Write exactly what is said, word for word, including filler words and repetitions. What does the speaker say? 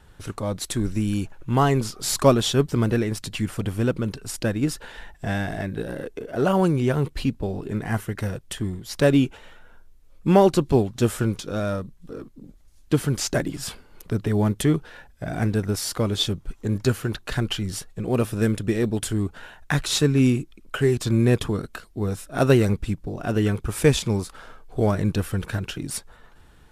With regards to the Minds Scholarship, the Mandela Institute for Development Studies, uh, and uh, allowing young people in Africa to study multiple different uh, different studies that they want to uh, under the scholarship in different countries, in order for them to be able to actually create a network with other young people, other young professionals who are in different countries.